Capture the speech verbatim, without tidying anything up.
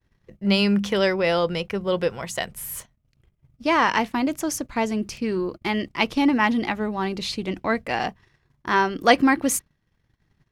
name killer whale make a little bit more sense. Yeah, I find it so surprising too, and I can't imagine ever wanting to shoot an orca. Um, like Mark was